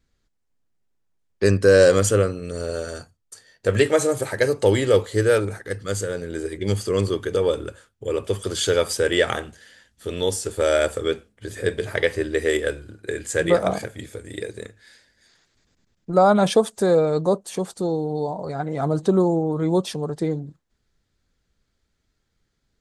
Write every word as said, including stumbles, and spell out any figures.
انت مثلا آه، طب ليك مثلا في الحاجات الطويلة وكده، الحاجات مثلا اللي زي جيم اوف ثرونز وكده، ولا ولا بتفقد الشغف سريعا في النص، ف... فبتحب الحاجات اللي هي ال- السريعة لا الخفيفة دي يعني؟ لا انا شفت جوت شفته، يعني عملت له ريواتش مرتين.